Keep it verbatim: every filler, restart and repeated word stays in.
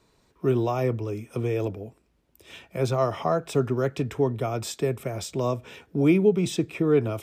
reliably available. As our hearts are directed toward God's steadfast love, we will be secure enough